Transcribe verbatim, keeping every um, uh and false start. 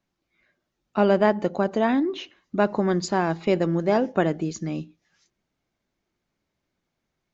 A l'edat de quatre anys va començar a fer de model per a Disney.